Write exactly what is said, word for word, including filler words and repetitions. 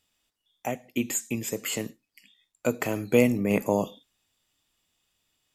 At its inception, a campaign may or